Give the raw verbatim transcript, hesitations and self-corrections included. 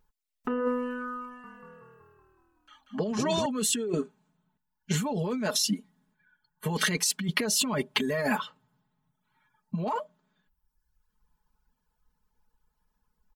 Bonjour, monsieur. Je vous remercie. Votre explication est claire. Moi,